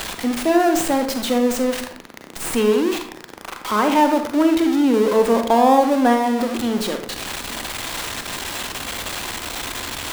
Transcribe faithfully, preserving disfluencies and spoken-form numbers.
And Pharaoh said to Joseph, "See, I have appointed you over all the land of Egypt."